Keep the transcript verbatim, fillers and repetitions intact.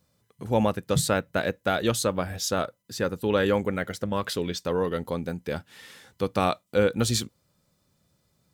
huomaatit tuossa, että, että jossain vaiheessa sieltä tulee jonkunnäköistä maksullista Rogan-kontenttia. Tota, no siis